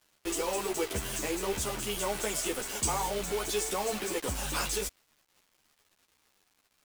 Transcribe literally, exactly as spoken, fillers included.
All the whipping, ain't no turkey on Thanksgiving. My homeboy just domed the nigga. I just